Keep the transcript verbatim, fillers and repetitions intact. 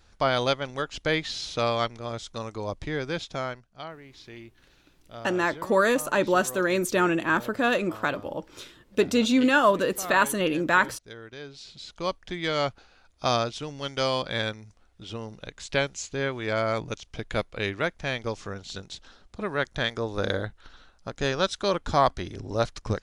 by eleven workspace, so I'm just going to go up here this time. R E C. Uh, and that chorus, I bless the rains down in Africa, incredible. But did you know that it's fascinating back... There it is. Just go up to your uh, zoom window and zoom extents. There we are. Let's pick up a rectangle, for instance. Put a rectangle there. Okay, let's go to copy. Left click